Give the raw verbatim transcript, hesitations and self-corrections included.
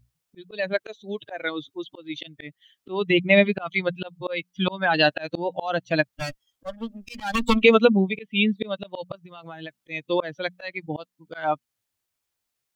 बिल्कुल ऐसा लगता है सूट कर रहे हैं उस उस पोज़ीशन पे। तो वो देखने में भी काफ़ी मतलब एक फ़्लो में आ जाता है, तो वो और अच्छा लगता है। और वो उनके गाने सुन के मतलब मूवी के सीन्स भी मतलब वापस दिमाग में आने लगते हैं, तो ऐसा लगता है कि बहुत अ